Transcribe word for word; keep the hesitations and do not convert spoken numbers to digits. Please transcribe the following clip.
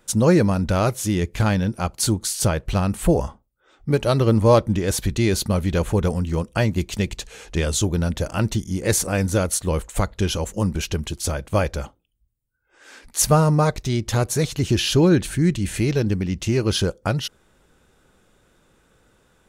Das neue Mandat sehe keinen Abzugszeitplan vor. Mit anderen Worten, die S P D ist mal wieder vor der Union eingeknickt. Der sogenannte Anti-I S-Einsatz läuft faktisch auf unbestimmte Zeit weiter. Zwar mag die tatsächliche Schuld für die fehlende militärische Anstrengung